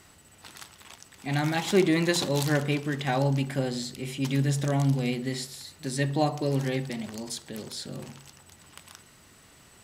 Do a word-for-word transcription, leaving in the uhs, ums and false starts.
And I'm actually doing this over a paper towel because if you do this the wrong way, this the Ziploc will rip and it will spill, so